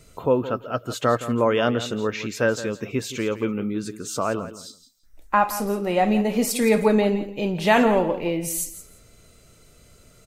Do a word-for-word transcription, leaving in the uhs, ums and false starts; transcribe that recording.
quote at, at the start from Laurie Anderson where she says, you know, the history of women in music is silence. Absolutely. I mean, the history of women in general is